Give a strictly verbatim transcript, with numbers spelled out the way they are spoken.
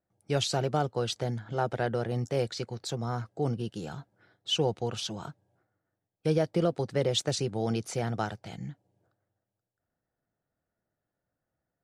jossa oli valkoisten Labradorin teeksi kutsumaa kungigia, suopursua, ja jätti loput vedestä sivuun itseään varten.